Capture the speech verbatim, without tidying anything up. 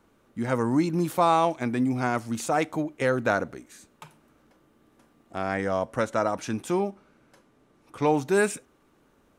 You have a README file, and then you have Recycle Air Database. I uh, press that option too. Close this.